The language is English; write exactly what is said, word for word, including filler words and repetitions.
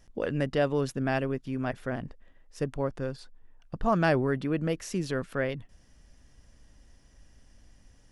"What in the devil is the matter with you, my friend?" said Porthos. "Upon my word, you would make Caesar afraid."